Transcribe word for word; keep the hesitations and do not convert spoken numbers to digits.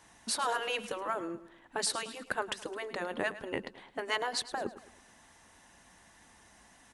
I saw her leave the room. I saw you come to the window and open it, and then I spoke.